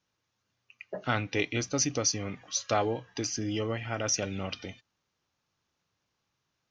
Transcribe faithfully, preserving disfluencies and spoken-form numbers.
Ante esta situación Gustavo decidió viajar hacia el norte.